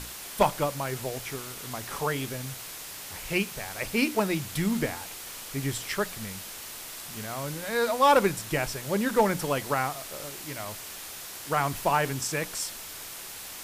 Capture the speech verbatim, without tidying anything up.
fuck up my Vulture or my Kraven. I hate that. I hate when they do that. They just trick me, you know. And a lot of it's guessing. When you're going into like round, uh, you know, round five and six,